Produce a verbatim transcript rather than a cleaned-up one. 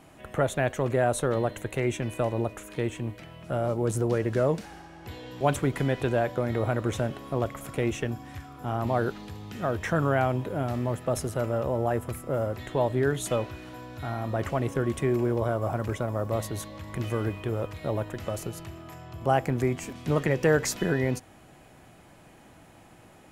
Compressed natural gas or electrification, felt electrification uh, was the way to go. Once we commit to that, going to one hundred percent electrification, um, our, our turnaround, uh, most buses have a, a life of uh, twelve years, so um, by twenty thirty-two we will have one hundred percent of our buses converted to uh, electric buses. Black and Veatch, looking at their experience,